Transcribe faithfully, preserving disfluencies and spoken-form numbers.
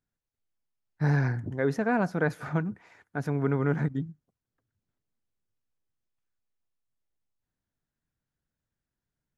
Ah, nggak bisa kah langsung respon, langsung bunuh-bunuh lagi?